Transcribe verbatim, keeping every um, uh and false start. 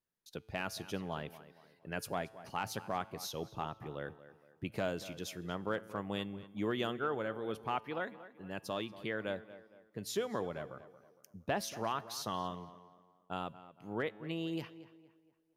Just a passage in life. And that's why classic rock is so popular, because you just remember it from when you were younger, whatever was popular, and that's all you care to consume or whatever. Best rock song, uh, Brittany